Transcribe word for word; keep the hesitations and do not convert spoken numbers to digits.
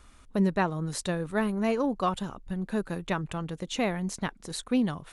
When the bell on the stove rang, they all got up and Coco jumped onto the chair and snapped the screen off.